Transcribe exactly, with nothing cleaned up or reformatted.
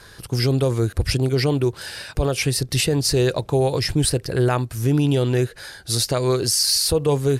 rządowych poprzedniego rządu. Ponad sześćset tysięcy, około osiemset lamp wymienionych zostało z sodowych